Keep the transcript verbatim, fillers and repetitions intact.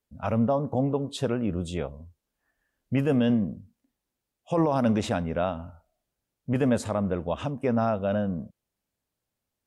아름다운 공동체를 이루지요. 믿음은 홀로 하는 것이 아니라 믿음의 사람들과 함께 나아가는